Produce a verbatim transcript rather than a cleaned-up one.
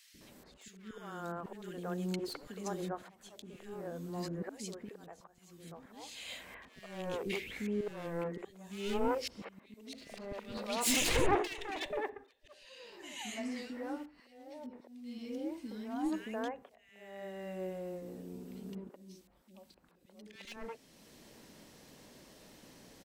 Euh, on, dans les maisons, souvent les enfants fatigués euh, mangent de l'eau, c'est aussi dans la croissance des enfants. Euh, et puis, euh, le cinq, euh,